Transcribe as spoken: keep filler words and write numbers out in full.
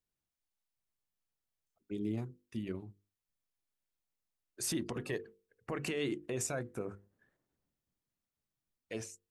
Familia, tío. Sí, porque, porque, exacto. Es,